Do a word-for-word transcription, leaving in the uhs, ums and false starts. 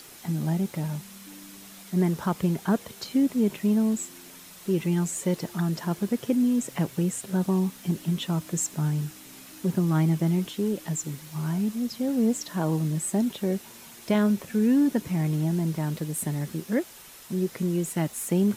and let it go. And then popping up to the adrenals. The adrenals sit on top of the kidneys at waist level, an inch off the spine, with a line of energy as wide as your wrist, hollow in the center, down through the perineum and down to the center of the earth. And you can use that same